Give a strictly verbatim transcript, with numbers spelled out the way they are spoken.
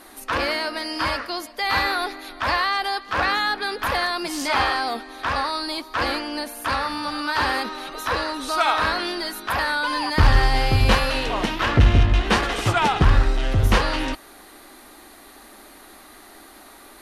Yeah, when it goes down, got a problem, tell me now. Only thing that's on my mind is who's gonna run this town tonight. What's up?